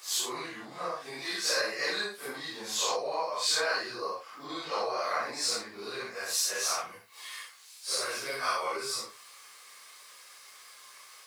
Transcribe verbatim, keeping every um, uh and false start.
Sunde luner, en deltager i alle familiens sorger og sværigheder, uden dog at regne som et medlem af, af samme. Så altså, hvem har voldet sig?